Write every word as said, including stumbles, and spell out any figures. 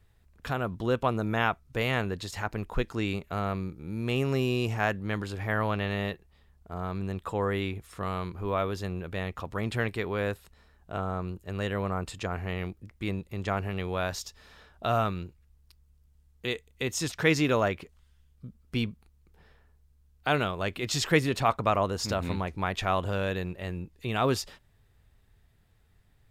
kind of blip on the map band that just happened quickly. Um, mainly had members of Heroin in it, um, and then Corey from who I was in a band called Brain Tourniquet with, um, and later went on to John Henry, being in John Henry West. Um, it it's just crazy to like be. I don't know, like it's just crazy to talk about all this stuff mm-hmm. from like my childhood, and and you know I was.